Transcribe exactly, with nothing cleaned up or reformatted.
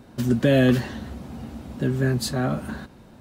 the bed that vents out.